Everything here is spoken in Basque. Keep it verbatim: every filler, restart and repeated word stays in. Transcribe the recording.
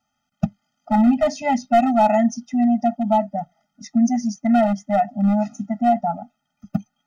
Komunikazioa esparru garrantzitsuenetako bat da, hezkuntza sistema beste bat, unibertsitatea eta abar.